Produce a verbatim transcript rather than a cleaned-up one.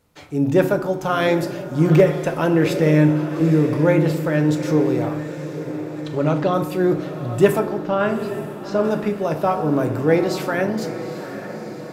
In difficult times, you get to understand who your greatest friends truly are. When I've gone through difficult times, some of the people I thought were my greatest friends